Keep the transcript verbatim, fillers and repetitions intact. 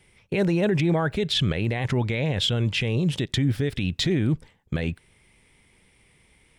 In the energy markets, May natural gas unchanged at two fifty-two. May